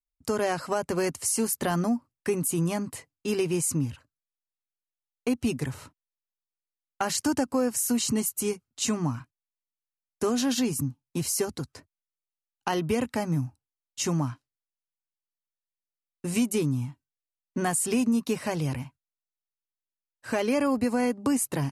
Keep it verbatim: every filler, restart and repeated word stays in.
которое охватывает всю страну, континент или весь мир. Эпиграф. А что такое в сущности чума? Тоже жизнь, и все тут. Альбер Камю. Чума. Введение. Наследники холеры. Холера убивает быстро,